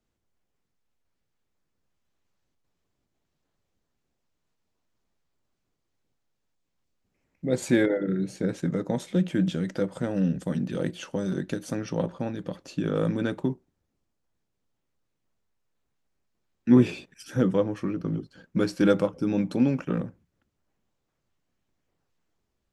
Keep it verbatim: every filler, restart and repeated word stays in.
Bah, c'est euh, c'est à ces vacances-là que direct après, on... enfin une direct, je crois, euh, quatre cinq jours après, on est parti à Monaco. Oui, ça a vraiment changé d'ambiance. Bah, c'était l'appartement de ton oncle, là.